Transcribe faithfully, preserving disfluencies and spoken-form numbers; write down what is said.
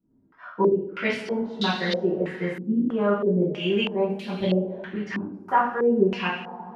will be Kristen Schmucker. She is the C E O from the Daily Grace Company. We talk suffering, we talk